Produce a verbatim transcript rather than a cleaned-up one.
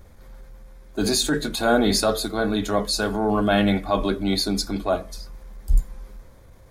The district attorney subsequently dropped several remaining public nuisance complaints.